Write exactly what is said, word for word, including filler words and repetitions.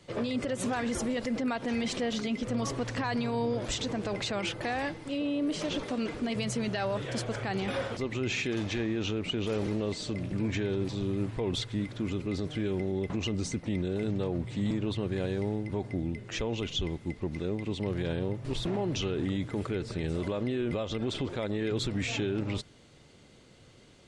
Nie interesowałam się sobie tym tematem. Myślę, że dzięki temu spotkaniu przeczytam tą książkę i myślę, że to najwięcej mi dało, to spotkanie. Dobrze się dzieje, że przyjeżdżają do nas ludzie z Polski, którzy reprezentują różne dyscypliny nauki, rozmawiają wokół książek czy wokół problemów, rozmawiają po prostu mądrze i konkretnie. No, dla mnie ważne było spotkanie osobiście.